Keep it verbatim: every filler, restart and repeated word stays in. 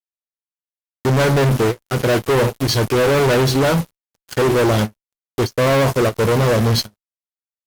Finalmente atracó y saquearon la isla Helgoland, que estaba bajo la corona danesa.